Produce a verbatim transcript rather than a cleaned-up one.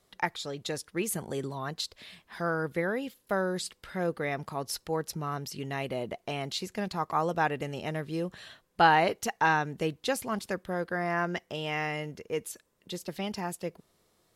actually just recently launched her very first program called Sports Moms United, and she's going to talk all about it in the interview. But um, they just launched their program, and it's just a fantastic